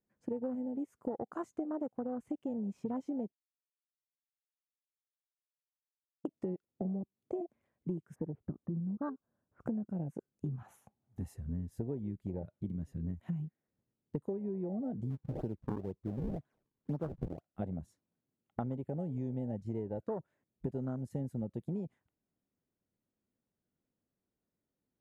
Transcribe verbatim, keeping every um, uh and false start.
それぐらいのリスクを冒してまでこれを世間に知らしめてと思ってリークする人というのが少なからずいます。ですよね。すごい勇気がいりますよね。はい。で、こういうようなリークする行動っていうのはまたあります。アメリカの有名な事例だと、ベトナム戦争の時に